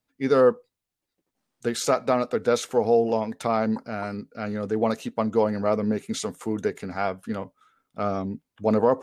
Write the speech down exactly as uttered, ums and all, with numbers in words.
either they sat down at their desk for a whole long time and, and you know, they want to keep on going, and rather than making some food, they can have, you know, um, one of our